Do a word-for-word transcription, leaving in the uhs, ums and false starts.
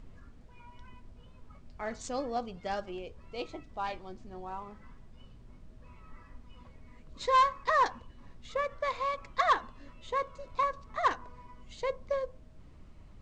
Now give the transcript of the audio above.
are so lovey-dovey. They should fight once in a while. Shut up! Shut the heck up! Shut the F up! Shut the...